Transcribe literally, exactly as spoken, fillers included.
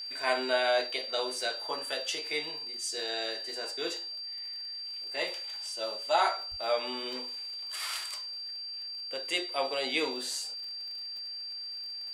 You can uh, get those uh, corn-fed chicken, it's uh, just as good. Okay, so that, um, the dip I'm going to use,